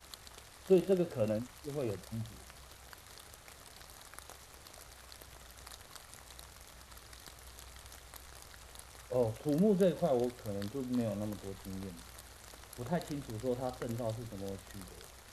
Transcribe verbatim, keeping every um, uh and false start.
所以这个可能就会有冲突。哦，土木这一块我可能就没有那么多经验，不太清楚说它证照是怎么取得。